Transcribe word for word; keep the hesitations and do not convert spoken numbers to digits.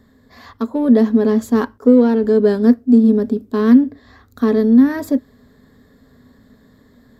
Aku udah merasa keluarga banget di Himatipan karena set